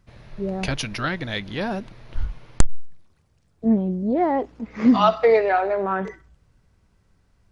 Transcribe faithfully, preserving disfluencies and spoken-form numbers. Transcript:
Yeah. Catch a dragon egg yet? Yet. Oh, I figured it out. Never mind.